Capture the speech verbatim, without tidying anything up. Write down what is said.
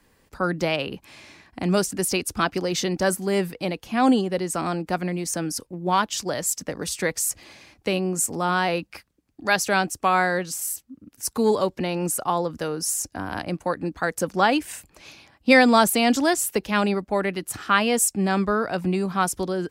per day. And most of the state's population does live in a county that is on Governor Newsom's watch list that restricts things like restaurants, bars, school openings, all of those uh, important parts of life. Here in Los Angeles, the county reported its highest number of new hospital